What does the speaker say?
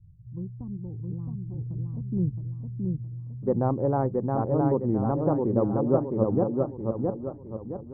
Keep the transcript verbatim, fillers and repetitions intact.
với toàn bộ với toàn bộ là đất nền đất nền Việt Nam Airlines Việt Nam Airlines một nghìn năm trăm tỷ đồng lợi nhuận hợp nhất hợp nhất hợp nhất